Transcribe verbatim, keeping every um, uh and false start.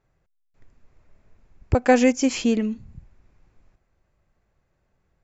покажите фильм